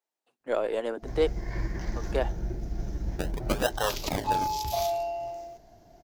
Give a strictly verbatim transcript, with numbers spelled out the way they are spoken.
Rồi anh em mình tính tiếp. Ok.